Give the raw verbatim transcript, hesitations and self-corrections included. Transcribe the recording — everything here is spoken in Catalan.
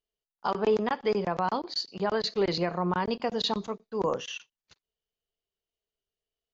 Al veïnat d'Eravals hi ha l'església romànica de Sant Fructuós.